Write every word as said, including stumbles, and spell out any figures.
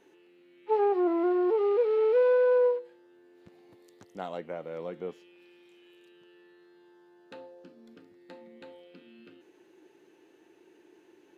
Not like that, though, like this.